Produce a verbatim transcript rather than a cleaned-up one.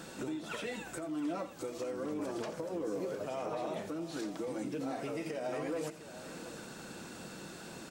But he's cheap coming up because I wrote on Polaroid. Uh-huh. Expensive going back. He did, uh, he did, uh,